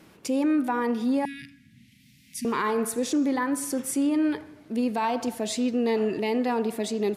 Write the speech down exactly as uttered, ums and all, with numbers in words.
Themen waren hier zum einen Zwischenbilanz zu ziehen, wie weit die verschiedenen Länder und die verschiedenen